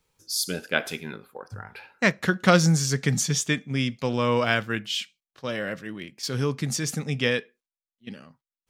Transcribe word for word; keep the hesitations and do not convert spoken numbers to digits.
Smith got taken in the fourth round. Yeah, Kirk Cousins is a consistently below average player every week. So he'll consistently get, you know,